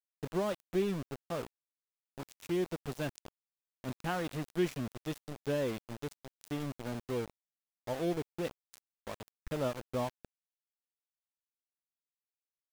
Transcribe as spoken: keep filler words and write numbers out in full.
The bright beams of hope which cheered the possessor and carried his vision to distant days and distant scenes of enjoyment are all eclipsed by the pillar of darkness.